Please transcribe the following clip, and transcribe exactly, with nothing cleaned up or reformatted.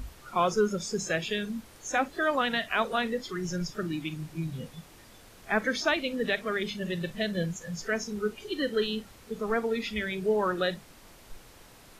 Causes of secession. South Carolina outlined its reasons for leaving the Union. After citing the Declaration of Independence and stressing repeatedly that the Revolutionary War led